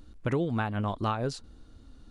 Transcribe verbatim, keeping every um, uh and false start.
but all men are not liars.